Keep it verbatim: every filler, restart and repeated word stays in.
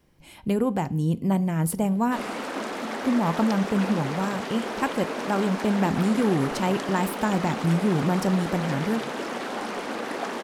ในรูปแบบนี้นานๆแสดงว่าคุณหมอกำลังเป็นห่วงว่าเอ๊ะถ้าเกิดเรายังเป็นแบบนี้อยู่ใช้ไลฟ์สไตล์แบบนี้อยู่มันจะมีปัญหาเรื่อง